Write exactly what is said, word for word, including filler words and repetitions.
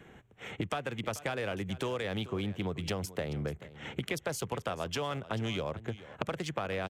Il padre di Pascal era l'editore e amico intimo di John Steinbeck, il che spesso portava Joan a New York a partecipare a